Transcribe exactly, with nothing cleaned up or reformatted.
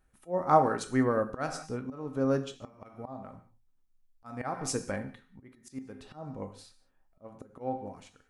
four hours, we were abreast the little village of Aguano. On the opposite bank, we could see the tambos of the gold washer.